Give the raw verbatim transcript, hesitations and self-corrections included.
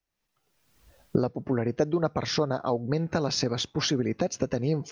La popularitat d'una persona augmenta les seves possibilitats de tenir influència.